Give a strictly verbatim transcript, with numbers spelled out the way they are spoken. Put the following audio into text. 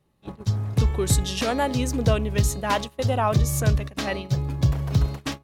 do curso de jornalismo da Universidade Federal de Santa Catarina.